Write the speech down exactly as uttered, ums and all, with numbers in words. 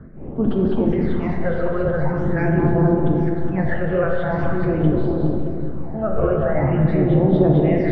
Porque escolhi estas coisas necessárias ao mundo e as revelações dos livros. Uma coisa é vir de longe a